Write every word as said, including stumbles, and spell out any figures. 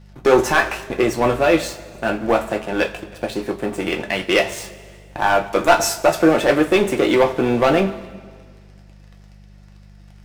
BuildTak is one of those, and worth taking a look, especially if you're printing in A B S. Uh, but that's, that's pretty much everything to get you up and running.